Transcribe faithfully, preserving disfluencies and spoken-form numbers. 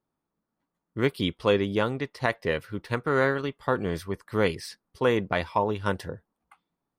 Ricky played a young detective who temporarily partners with Grace, played by Holly Hunter.